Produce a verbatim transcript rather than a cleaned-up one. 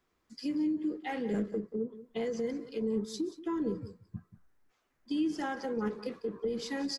given to elder people as an energy tonic. These are the market preparations